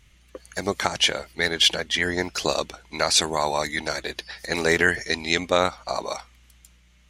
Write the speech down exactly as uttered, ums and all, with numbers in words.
Amokachi managed Nigerian club Nasarawa United and later Enyimba Aba.